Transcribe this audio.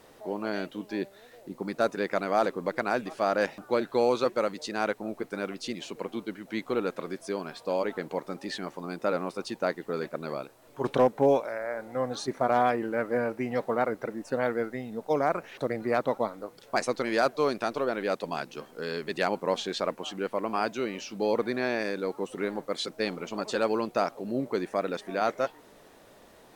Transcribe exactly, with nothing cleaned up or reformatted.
con eh, tutti i comitati del carnevale, col bacchanal, di fare qualcosa per avvicinare, comunque tenere vicini, soprattutto i più piccoli, la tradizione storica, importantissima, fondamentale della nostra città, che è quella del carnevale. Purtroppo eh, non si farà il venerdì gnoccolare, il tradizionale venerdì gnoccolare. È stato rinviato a quando? Ma è stato rinviato, intanto l'abbiamo rinviato a maggio, eh, vediamo però se sarà possibile farlo a maggio, in subordine lo costruiremo per settembre, insomma c'è la volontà comunque di fare la sfilata